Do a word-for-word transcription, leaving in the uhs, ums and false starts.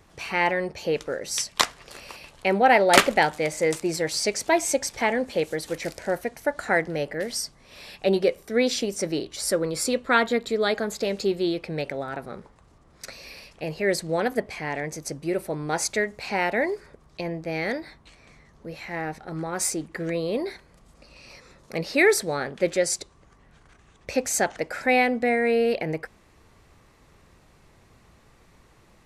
pattern papers. And what I like about this is these are six by six pattern papers, which are perfect for card makers, and you get three sheets of each. So when you see a project you like on Stamp T V, you can make a lot of them. And here's one of the patterns. It's a beautiful mustard pattern, and then we have a mossy green. And here's one that just picks up the cranberry and the